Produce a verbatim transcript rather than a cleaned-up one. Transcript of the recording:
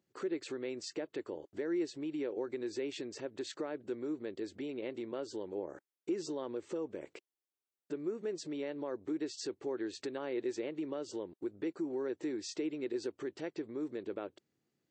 critics remain skeptical. Various media organizations have described the movement as being anti-Muslim or Islamophobic. The movement's Myanmar Buddhist supporters deny it is anti-Muslim, with Bhikkhu Warathu stating it is a protective movement about